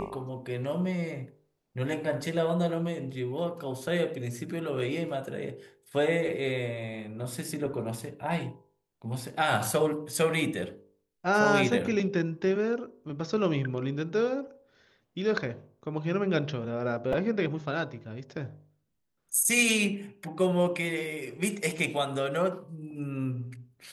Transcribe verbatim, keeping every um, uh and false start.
como que no me, no le enganché la onda, no me llevó a causar y al principio lo veía y me atraía. Fue, eh, no sé si lo conoce, ay, ¿cómo se? Ah, Soul, Soul Eater, Soul Ah, ¿sabes que lo Eater. intenté ver? Me pasó lo mismo, lo intenté ver y lo dejé. Como que no me enganchó, la verdad. Pero hay gente que es muy fanática, ¿viste? Sí, pu- como que, viste, es que cuando no, mm,